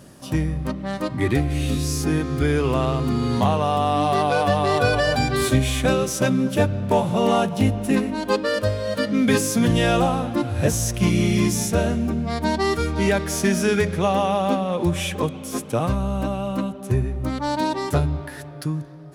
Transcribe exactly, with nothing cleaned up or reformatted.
Když jsi byla malá, přišel jsem tě pohladit, ty bys měla hezký sen, jak jsi zvyklá už od táty, tak tu